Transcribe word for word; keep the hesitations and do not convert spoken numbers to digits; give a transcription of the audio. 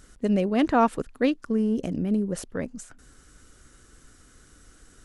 Then they went off with great glee and many whisperings.